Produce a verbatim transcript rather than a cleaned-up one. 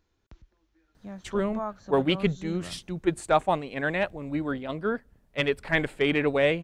yeah, room where we could do yeah. stupid stuff on the internet when we were younger, and it's kind of faded away.